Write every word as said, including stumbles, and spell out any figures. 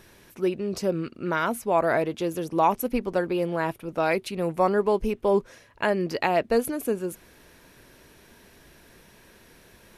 leading to mass water outages. There's lots of people that are being left without, you know, vulnerable people and uh, businesses as